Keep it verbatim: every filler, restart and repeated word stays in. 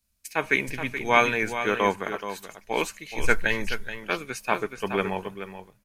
Wystawy indywidualne i zbiorowe artystów polskich i zagranicznych oraz wystawy problemowe.